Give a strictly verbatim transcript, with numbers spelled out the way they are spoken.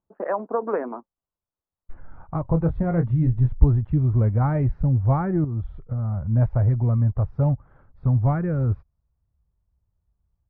é um problema. Ah, quando a senhora diz dispositivos legais, são vários, uh, nessa regulamentação, são várias